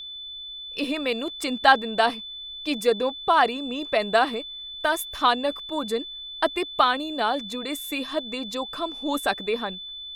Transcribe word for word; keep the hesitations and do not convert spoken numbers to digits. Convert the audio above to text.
ਇਹ ਮੈਨੂੰ ਚਿੰਤਾ ਦਿੰਦਾ ਹੈ ਕੀ ਜਦੋਂ ਭਾਰੀ ਮੀਂਹ ਪੈਂਦਾ ਹੈ ਤਾਂ ਸਥਾਨਕ ਭੋਜਨ ਅਤੇ ਪਾਣੀ ਨਾਲ ਜੁੜੇ ਸਿਹਤ ਦੇ ਜੋਖ਼ਮ ਹੋ ਸਕਦੇ ਹਨ।